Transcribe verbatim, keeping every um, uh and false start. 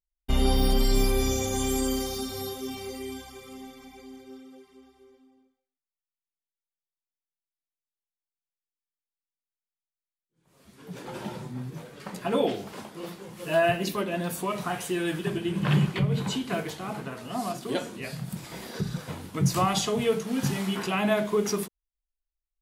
Hallo, äh, ich wollte eine Vortragsserie wiederbeleben, die, glaube ich, Cheetah gestartet hat, oder? Warst du? Ja. ja. Und zwar Show Your Tools, irgendwie kleiner, kurze